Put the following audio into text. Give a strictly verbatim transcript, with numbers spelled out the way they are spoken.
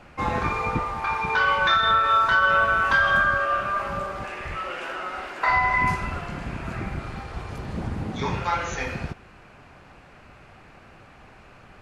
よんばん線